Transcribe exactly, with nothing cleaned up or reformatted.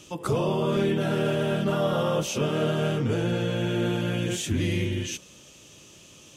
Spokojne nasze myśli.